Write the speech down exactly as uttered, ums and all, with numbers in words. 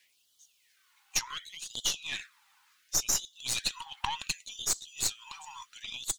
Чумаков начинает. Сосед не затянул тонких голосков заунывную переноску